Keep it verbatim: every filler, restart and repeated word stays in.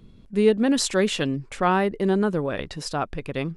The administration tried in another way to stop picketing.